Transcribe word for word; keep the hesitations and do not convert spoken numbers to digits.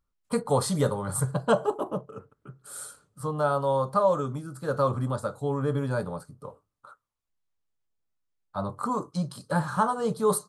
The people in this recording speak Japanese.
結構シビアだと思います。そんな、あの、タオル、水つけたタオル振りました。凍るレベルじゃないと思います、きっと。あの、空、息、あ鼻で息を吸っ